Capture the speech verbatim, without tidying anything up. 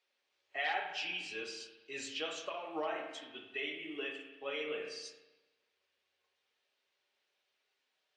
Add Jesus is just alright to the Daily Lift playlist.